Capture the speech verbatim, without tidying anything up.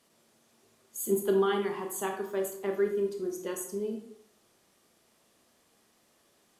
Since the miner had sacrificed everything to his destiny,